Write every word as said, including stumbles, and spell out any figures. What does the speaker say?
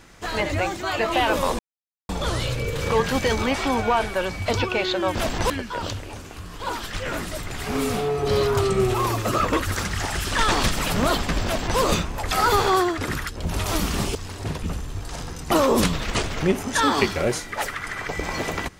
Missing the pheromone. Go to the Little Wonders Educational Facility. Me for something, guys.